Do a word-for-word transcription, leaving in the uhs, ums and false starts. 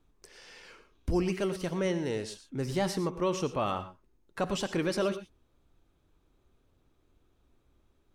πολύ καλοφτιαγμένες, με διάσημα πρόσωπα, κάπως ακριβές αλλά όχι